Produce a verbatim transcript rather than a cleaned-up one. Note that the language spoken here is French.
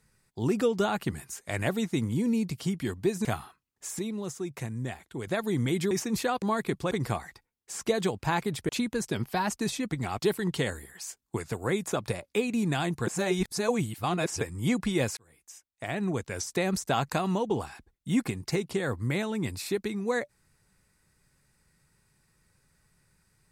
legal documents, and everything you need to keep your business calm. Seamlessly connect with every major license shop marketplace cart. Schedule package cheapest and fastest shipping on different carriers with rates up to eighty-nine percent on us and U P S rates. And with the Stamps dot com mobile app, you can take care of mailing and shipping where